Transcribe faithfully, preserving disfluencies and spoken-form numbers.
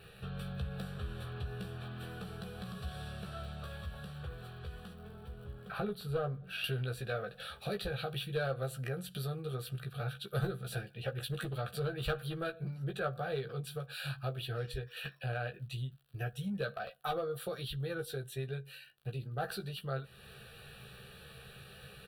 Hallo zusammen, schön, dass ihr da seid. Heute habe ich wieder was ganz Besonderes mitgebracht. Was heißt, ich habe nichts mitgebracht, sondern ich habe jemanden mit dabei. Und zwar habe ich heute äh, die Nadine dabei. Aber bevor ich mehr dazu erzähle, Nadine, magst du dich mal...